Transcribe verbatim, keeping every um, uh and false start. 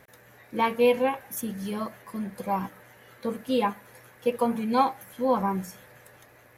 La guerra siguió contra Turquía, que continuó su avance.